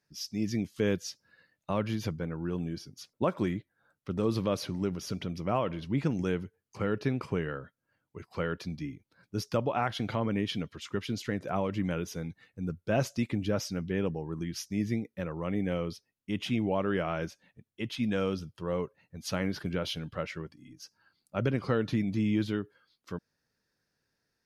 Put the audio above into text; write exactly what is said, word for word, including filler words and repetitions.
sneezing fits. Allergies have been a real nuisance. Luckily, for those of us who live with symptoms of allergies, we can live Claritin Clear with Claritin D. This double-action combination of prescription-strength allergy medicine and the best decongestant available relieves sneezing and a runny nose, itchy, watery eyes, an itchy nose and throat, and sinus congestion and pressure with ease. I've been a Claritin D user for